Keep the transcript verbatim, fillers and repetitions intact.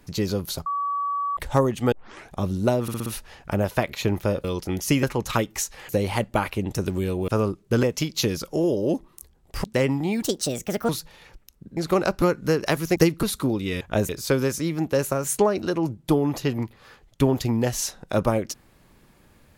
messages of encouragement, of love and affection for the world, and see little tykes, they head back into the real world for the, the little teachers, or their new teachers, because of course it's gone up at the, everything they've got school year as it. So there's even there's that slight little daunting dauntingness about